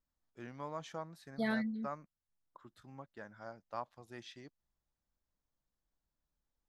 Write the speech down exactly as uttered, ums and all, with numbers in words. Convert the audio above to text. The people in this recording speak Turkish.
Önemli olan şu anda senin Yani hayattan kurtulmak, yani hayat daha fazla yaşayıp